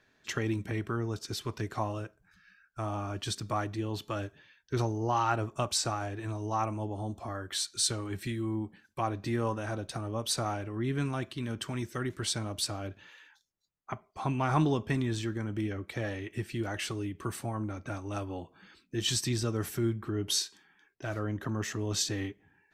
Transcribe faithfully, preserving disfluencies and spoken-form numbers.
trading paper. Let's just what they call it, uh, just to buy deals. But there's a lot of upside in a lot of mobile home parks. So if you bought a deal that had a ton of upside, or even like, you know, twenty, thirty percent upside, I, my humble opinion is you're going to be okay if you actually performed at that level. It's just these other food groups that are in commercial real estate